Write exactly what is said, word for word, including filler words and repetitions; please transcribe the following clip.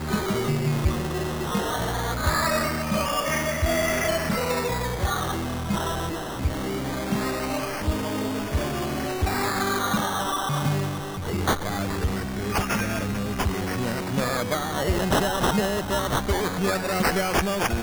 Развязно